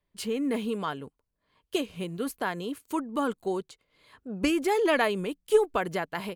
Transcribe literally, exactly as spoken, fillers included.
مجھے نہیں معلوم کہ ہندوستانی فٹ بال کوچ بیجا لڑائی میں کیوں پڑ جاتا ہے۔